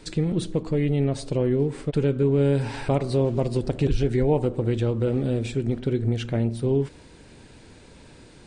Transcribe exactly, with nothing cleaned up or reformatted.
Wszystkim uspokojenie nastrojów, które były bardzo, bardzo takie żywiołowe, powiedziałbym, wśród niektórych mieszkańców.